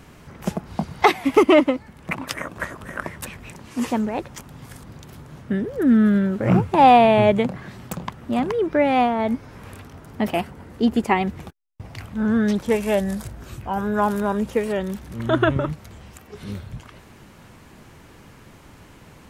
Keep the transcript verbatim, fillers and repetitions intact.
Some bread? Mmm, bread. Yummy bread. Okay, eaty time. Mmm, chicken. Om nom nom chicken. Mm-hmm.